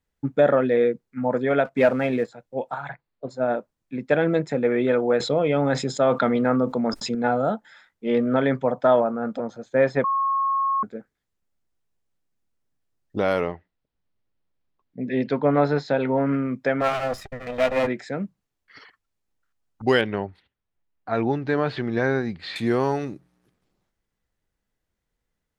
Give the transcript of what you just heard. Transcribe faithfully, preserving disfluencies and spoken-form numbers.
un perro le mordió la pierna y le sacó, ah, o sea, literalmente se le veía el hueso y aún así estaba caminando como si nada y no le importaba, ¿no? Entonces, ese... Claro. ¿Y tú conoces algún tema similar de adicción? Bueno, algún tema similar de adicción.